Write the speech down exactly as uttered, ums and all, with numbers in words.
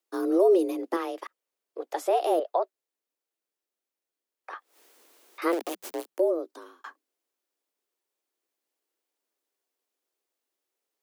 On luminen päivä, mutta se ei otta. Hän etsii pultaa.